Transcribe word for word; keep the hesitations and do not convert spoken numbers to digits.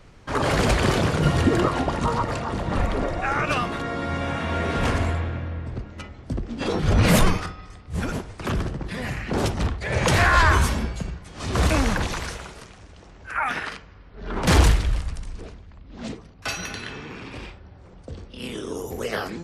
You will